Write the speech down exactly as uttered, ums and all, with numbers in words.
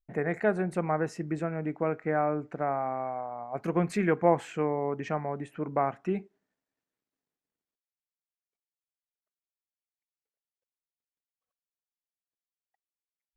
Nel caso insomma avessi bisogno di qualche altra, altro consiglio, posso, diciamo, disturbarti?